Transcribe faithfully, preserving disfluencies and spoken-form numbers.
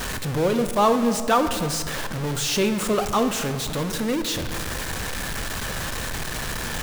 To boil a fowl is doubtless a most shameful outrage done to nature.